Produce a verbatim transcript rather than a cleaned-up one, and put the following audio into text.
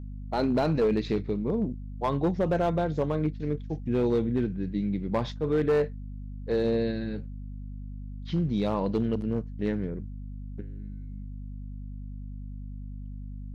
Ben ben de öyle şey yapıyorum. Ama Van Gogh'la beraber zaman geçirmek çok güzel olabilir dediğin gibi. Başka böyle eee, kimdi ya? Adamın adını hatırlayamıyorum. Hmm,